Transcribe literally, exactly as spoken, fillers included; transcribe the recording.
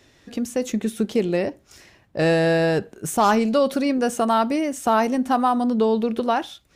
Kimse çünkü su kirli. Ee, sahilde oturayım desen abi sahilin tamamını doldurdular.